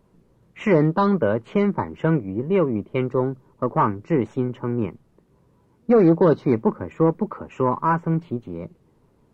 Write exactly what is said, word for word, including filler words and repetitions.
世人当得千返生于六欲天中，何况至心称念。又于过去不可说不可说阿僧祇劫，